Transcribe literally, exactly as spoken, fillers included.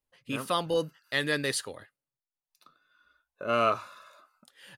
He yep. fumbled, and then they score. Uh,